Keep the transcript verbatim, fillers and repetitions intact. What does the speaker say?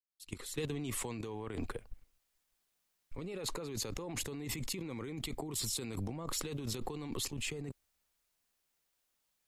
исследований фондового рынка. В ней рассказывается о том, что на эффективном рынке курсы ценных бумаг следуют законам случайных